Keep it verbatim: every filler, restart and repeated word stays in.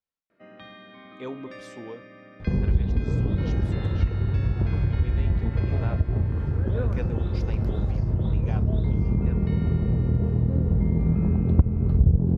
é uma pessoa através das outras pessoas. É uma ideia que a humanidade, cada um está envolvido, ligado com o interno.